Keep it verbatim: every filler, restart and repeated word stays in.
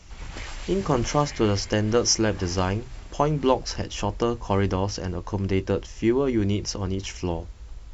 in contrast to the standard slab design, point blocks had shorter corridors and accommodated fewer units on each floor